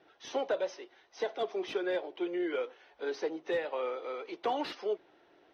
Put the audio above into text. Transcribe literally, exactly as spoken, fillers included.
sont tabassés. Certains fonctionnaires en tenue euh, sanitaire euh, étanche font